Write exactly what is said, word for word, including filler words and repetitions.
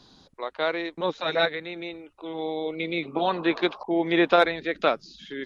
la care nu o să aleagă nimeni cu nimic bun decât cu militari infectați. Și